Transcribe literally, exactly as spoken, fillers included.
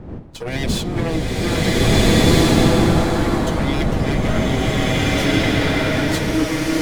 저희 신명이 저희 계획이 아닌